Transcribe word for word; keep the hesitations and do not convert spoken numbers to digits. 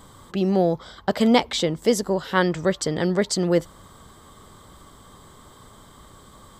be more a connection, physical, handwritten, and written with